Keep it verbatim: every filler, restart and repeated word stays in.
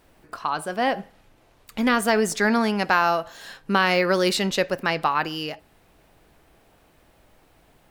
cause of it. And as I was journaling about my relationship with my body,